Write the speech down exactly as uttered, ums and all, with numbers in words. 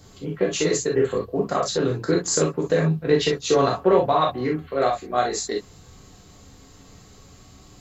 încă ce este de făcut, astfel încât să-l putem recepționa, probabil, fără a fi mare specii.